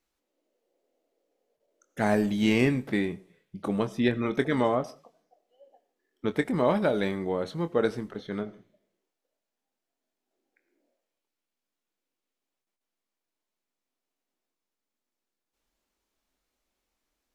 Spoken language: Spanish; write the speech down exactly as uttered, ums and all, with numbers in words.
Caliente. ¿Y cómo hacías? ¿No te quemabas? ¿No te quemabas la lengua? Eso me parece impresionante.